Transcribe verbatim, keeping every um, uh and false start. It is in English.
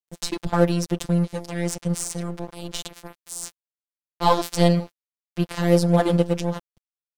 The two parties between whom there is a considerable age difference, often because one individual has